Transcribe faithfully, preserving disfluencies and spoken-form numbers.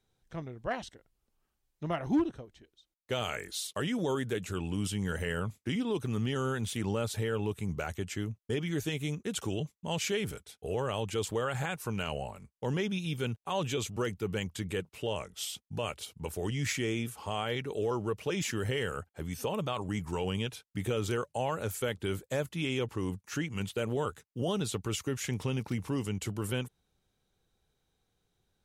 come to Nebraska, no matter who the coach is. Guys, are you worried that you're losing your hair? Do you look in the mirror and see less hair looking back at you? Maybe you're thinking, it's cool, I'll shave it. Or I'll just wear a hat from now on. Or maybe even, I'll just break the bank to get plugs. But before you shave, hide, or replace your hair, have you thought about regrowing it? Because there are effective F D A-approved treatments that work. One is a prescription clinically proven to prevent